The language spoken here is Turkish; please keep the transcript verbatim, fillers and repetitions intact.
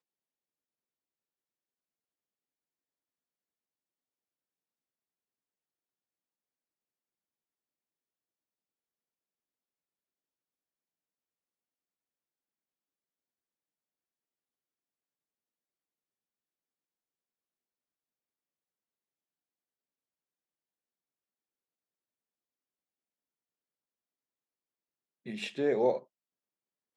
İşte o